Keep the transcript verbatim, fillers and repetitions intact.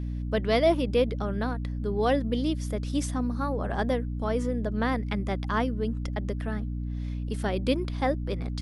But whether he did or not, the world believes that he somehow or other poisoned the man and that I winked at the crime. If I didn't help in it,